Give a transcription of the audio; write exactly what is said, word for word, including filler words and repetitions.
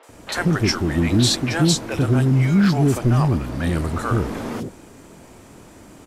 Temperature readings suggest that an unusual phenomenon may have occurred.